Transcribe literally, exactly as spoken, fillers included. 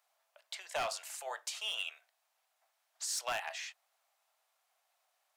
a two thousand fourteen Slash.